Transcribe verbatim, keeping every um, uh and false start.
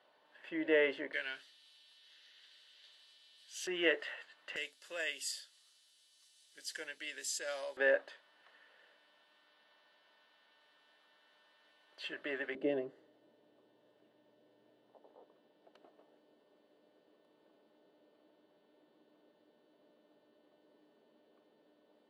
few days you're gonna see it take place. It's gonna be the cell that should be the beginning.